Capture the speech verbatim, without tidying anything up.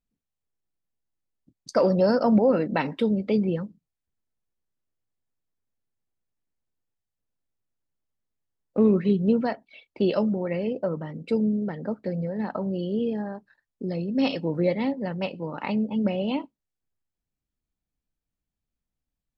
Cậu có nhớ ông bố ở bản chung thì tên gì không? Ừ, hình như vậy. Thì ông bố đấy ở bản chung, bản gốc tớ nhớ là ông ấy ờ, lấy mẹ của Việt á, là mẹ của anh anh bé á.